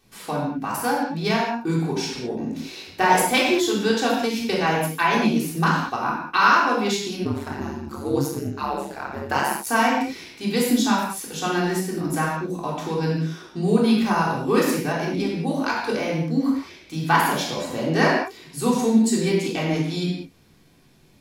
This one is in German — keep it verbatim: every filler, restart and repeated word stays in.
von Wasser via Ökostrom. Da ist technisch und wirtschaftlich bereits einiges machbar, aber wir stehen noch vor einer großen Aufgabe. Das zeigt die Wissenschaftsjournalistin und Sachbuchautorin Monika Rösiger in ihrem hochaktuellen Buch Die Wasserstoffwende. So funktioniert die Energie